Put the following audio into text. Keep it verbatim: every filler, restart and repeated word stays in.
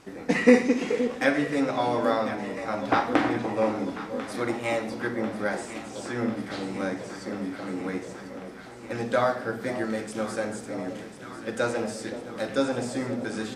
Everything all around me, on top of me, below me, sweaty hands gripping breasts, soon becoming legs, soon becoming waist. In the dark, her figure makes no sense to me. It doesn't assume, it doesn't assume the position.